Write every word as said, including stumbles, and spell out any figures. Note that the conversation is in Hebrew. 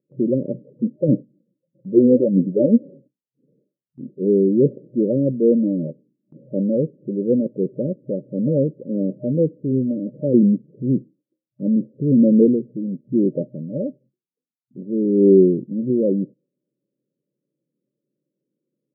תחילה השחיטה בעינות המקדש, יש סתירה בין החמץ לבין הפסח, שהחמץ, החמץ הוא מאכל מצרי, המצרים הם אלה שהמציאו את החמץ, ומדוע